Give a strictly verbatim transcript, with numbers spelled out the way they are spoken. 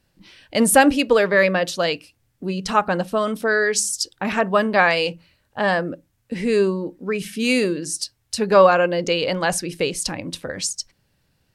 And some people are very much like, we talk on the phone first. I had one guy um, who refused to go out on a date unless we FaceTimed first.